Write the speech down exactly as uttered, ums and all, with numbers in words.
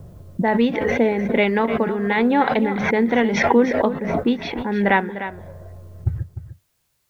David se entrenó por un año en el Central School of Speech and Drama.